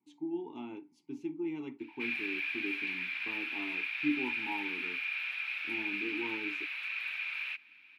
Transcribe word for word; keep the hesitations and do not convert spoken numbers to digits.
school uh, specifically had like the Quaker tradition, but uh, people were from all over, and it was